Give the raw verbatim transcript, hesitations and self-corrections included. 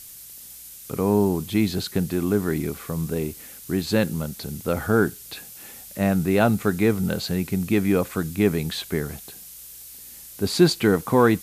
But oh, Jesus can deliver you from the resentment and the hurt and the unforgiveness, and he can give you a forgiving spirit. The sister of Corrie